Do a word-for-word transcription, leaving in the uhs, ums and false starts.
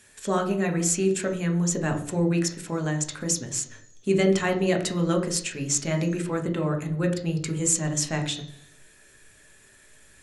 Flogging I received from him was about four weeks before last Christmas. He then tied me up to a locust tree standing before the door and whipped me to his satisfaction.